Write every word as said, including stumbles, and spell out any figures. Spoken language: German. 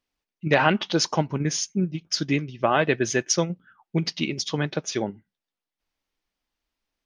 In der Hand des Komponisten liegt zudem die Wahl der Besetzung und die Instrumentation.